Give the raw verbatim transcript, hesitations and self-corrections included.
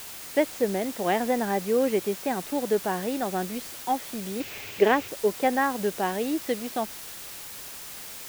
Cette semaine, pour R Z N Radio, j'ai testé un tour de Paris dans un bus amphibie grâce au Canard de Paris. Ce bus amphibie